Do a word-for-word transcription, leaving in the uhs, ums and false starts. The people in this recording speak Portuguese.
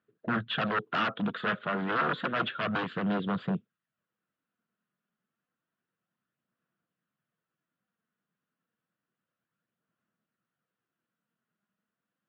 curte anotar tudo que você vai fazer ou você vai de cabeça mesmo assim?